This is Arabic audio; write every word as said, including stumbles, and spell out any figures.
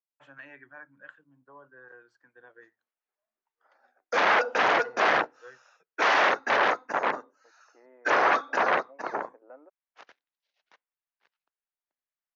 عشان ايه اجيبها لك من الاخر من دول الاسكندنافيه. اوكي. فنلندا.